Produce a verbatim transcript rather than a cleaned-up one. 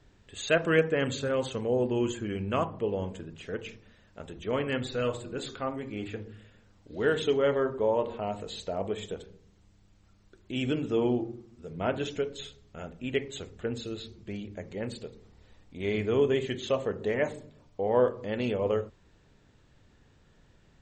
to separate themselves from all those who do not belong to the church, and to join themselves to this congregation, wheresoever God hath established it, even though the magistrates and edicts of princes be against it, yea, though they should suffer death or any other.